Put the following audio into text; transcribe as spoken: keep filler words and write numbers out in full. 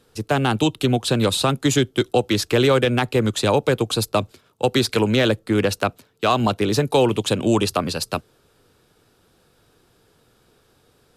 Tänään tutkimuksen, jossa on kysytty opiskelijoiden näkemyksiä opetuksesta, opiskelun mielekkyydestä ja ammatillisen koulutuksen uudistamisesta.